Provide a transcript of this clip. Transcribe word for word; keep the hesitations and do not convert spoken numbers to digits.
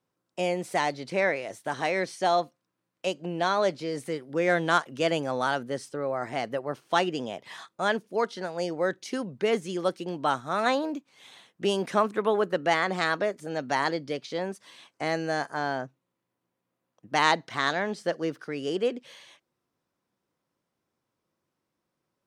in Sagittarius. The higher self acknowledges that we're not getting a lot of this through our head, that we're fighting it. Unfortunately, we're too busy looking behind, being comfortable with the bad habits and the bad addictions and the uh, bad patterns that we've created.